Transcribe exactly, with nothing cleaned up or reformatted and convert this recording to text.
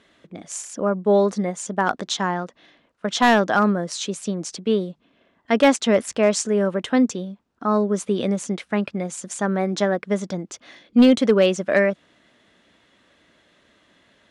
or boldness about the child, for child almost she seemed to be. I guessed her at scarcely over twenty. All was the innocent frankness of some angelic visitant, new to the ways of earth.